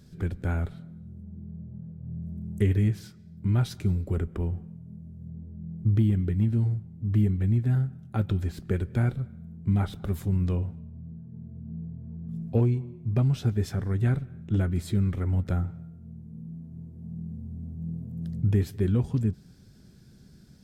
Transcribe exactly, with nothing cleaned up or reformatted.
despertar. Eres más que un cuerpo. Bienvenido, bienvenida a tu despertar más profundo. Hoy vamos a desarrollar la visión remota. Desde el ojo de